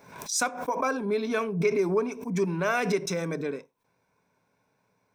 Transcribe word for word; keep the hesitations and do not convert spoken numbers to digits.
sappo ɓal million geɗe woni ujunnaaje temedere